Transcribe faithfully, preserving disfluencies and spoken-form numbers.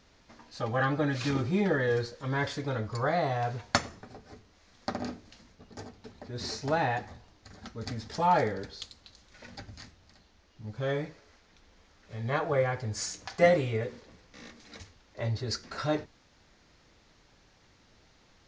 So what I'm going to do here is I'm actually going to grab this slat with these pliers, okay? And that way I can steady it and just cut